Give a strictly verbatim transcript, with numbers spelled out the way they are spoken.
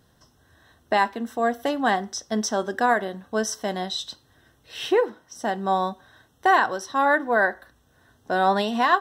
Back and forth they went until the garden was finished. "Phew," said Mole, "that was hard work, but only half